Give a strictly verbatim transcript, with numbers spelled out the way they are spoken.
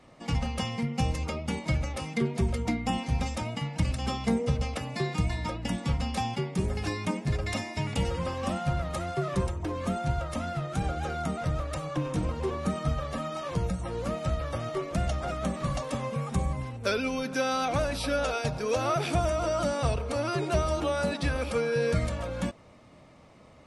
الوداع شد وحار من نار الجحيم